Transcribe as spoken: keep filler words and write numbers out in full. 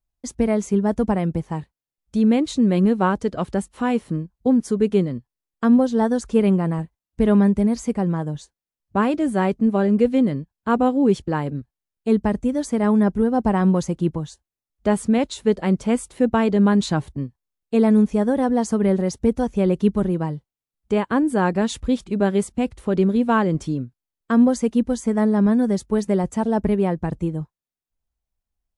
Espera el silbato para empezar. Die Menschenmenge wartet auf das Pfeifen, um zu beginnen. Ambos lados quieren ganar, pero mantenerse calmados. Beide Seiten wollen gewinnen, aber ruhig bleiben. El partido será una prueba para ambos equipos. Das Match wird ein Test für beide Mannschaften. El anunciador habla sobre el respeto hacia el equipo rival. Der Ansager spricht über Respekt vor dem Rivalenteam. Ambos equipos se dan la mano después de la charla previa al partido.